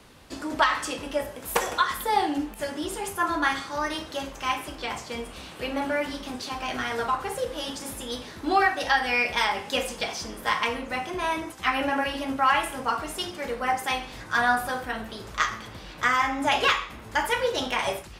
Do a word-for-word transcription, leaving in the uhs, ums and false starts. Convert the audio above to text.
go back to it because it's so awesome. So these are some of my holiday gift guide suggestions. Remember, you can check out my Loveocracy page to see more of the other uh, gift suggestions that I would recommend. And remember, you can browse Loveocracy through the website and also from the app. And uh, yeah, that's everything, guys.